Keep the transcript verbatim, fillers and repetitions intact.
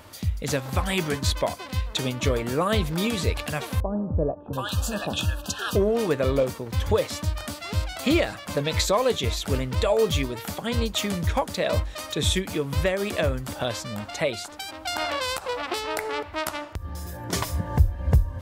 is a vibrant spot to enjoy live music and a fine selection of tapas, all with a local twist. Here, the mixologist will indulge you with finely tuned cocktail to suit your very own personal taste.